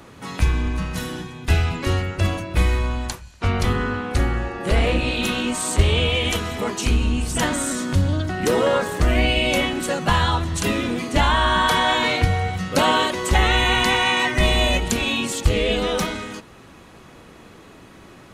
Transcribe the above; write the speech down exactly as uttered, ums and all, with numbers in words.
They sent for Jesus, your friend's about to die, but tarried he still.